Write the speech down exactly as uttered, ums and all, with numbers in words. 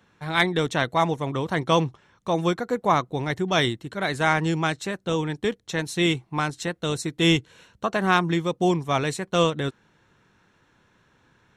Hàng Anh đều trải qua một vòng đấu thành công. Còn với các kết quả của ngày thứ Bảy thì các đại gia như Manchester United, Chelsea, Manchester City, Tottenham, Liverpool và Leicester đều